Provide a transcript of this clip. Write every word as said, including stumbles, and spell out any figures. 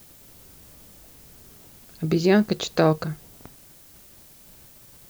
обезьянка читалка